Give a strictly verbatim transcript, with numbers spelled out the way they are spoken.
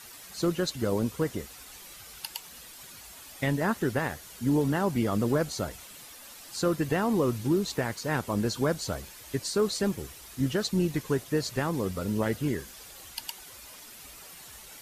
So just go and click it. And after that, you will now be on the website. So to download BlueStacks app on this website, it's so simple. You just need to click this download button right here.